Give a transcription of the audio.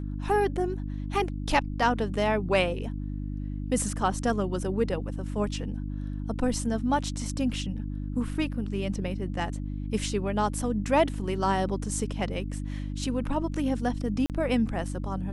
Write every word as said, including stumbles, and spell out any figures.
heard them, and kept out of their way. Missus Costello was a widow with a fortune, a person of much distinction, who frequently intimated that, if she were not so dreadfully liable to sick headaches, she would probably have left a deeper impress upon her